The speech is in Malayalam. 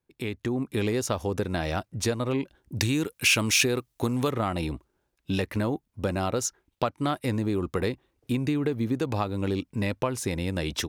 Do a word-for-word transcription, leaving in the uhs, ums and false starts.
ഏറ്റവും ഇളയ സഹോദരനായ ജനറൽ ധീർ ഷംഷേർ കുൻവർ റാണയും ലഖ്നൗ, ബനാറസ്, പട്ന എന്നിവയുൾപ്പെടെ ഇന്ത്യയുടെ വിവിധ ഭാഗങ്ങളിൽ നേപ്പാൾ സേനയെ നയിച്ചു.